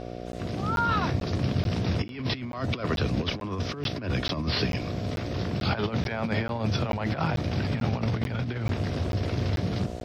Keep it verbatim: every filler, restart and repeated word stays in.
E M T Mark Leverton was one of the first medics on the scene. I looked down the hill and said, oh my God, you know, what are we going to do?